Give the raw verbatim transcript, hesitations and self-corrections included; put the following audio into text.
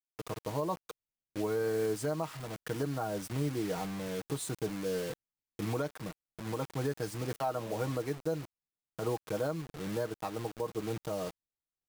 ذكرتها لك. وزي ما احنا ما اتكلمنا يا زميلي عن قصه الملاكمه الملاكمه دي يا زميلي فعلا مهمه جدا. حلو الكلام، لانها بتعلمك برضو ان انت